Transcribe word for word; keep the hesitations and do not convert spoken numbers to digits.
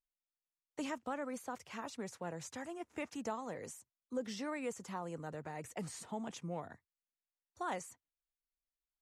They have buttery soft cashmere sweaters starting at fifty dollars, luxurious Italian leather bags, and so much more. Plus,